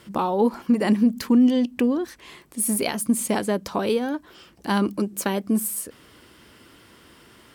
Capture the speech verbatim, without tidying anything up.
Bau mit einem Tunnel durch. Das ist erstens sehr, sehr teuer ähm, und zweitens